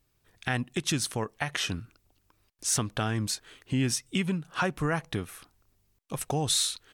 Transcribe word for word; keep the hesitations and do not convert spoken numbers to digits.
and itches for action. Sometimes he is even hyperactive. Of course,